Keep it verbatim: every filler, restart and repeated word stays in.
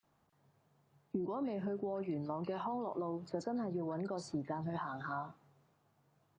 如果未去過元朗嘅康樂路，就真係要搵個時間去行下